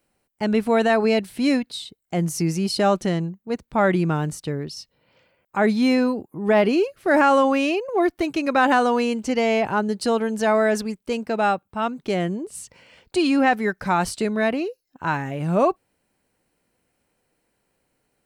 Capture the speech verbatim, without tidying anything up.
And before that, we had Fuchs and Susie Shelton with Party Monsters. Are you ready for Halloween? We're thinking about Halloween today on the Children's Hour as we think about pumpkins. Do you have your costume ready? I hope